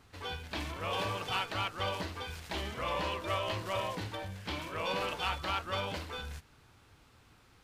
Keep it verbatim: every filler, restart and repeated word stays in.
Roll, hot rod, roll. Roll, roll, roll. Roll, hot rod, roll.